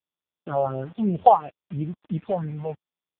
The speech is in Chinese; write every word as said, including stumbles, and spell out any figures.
呃雾化一一片